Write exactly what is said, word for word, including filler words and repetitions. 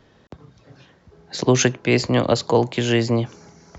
слушать песню осколки жизни